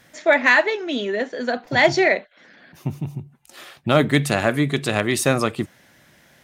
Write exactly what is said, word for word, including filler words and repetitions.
Thanks for having me. This is a pleasure. No, good to have you. Good to have you. Sounds like you've